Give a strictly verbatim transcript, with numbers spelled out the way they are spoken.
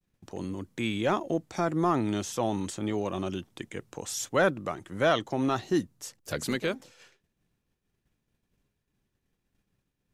på Nordea och Per Magnusson, senioranalytiker på Swedbank. Välkomna hit. Tack så mycket.